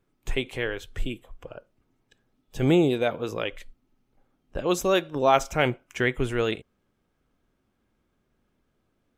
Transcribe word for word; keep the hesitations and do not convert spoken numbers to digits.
Take Care is peak, but to me, that was like, that was like the last time Drake was really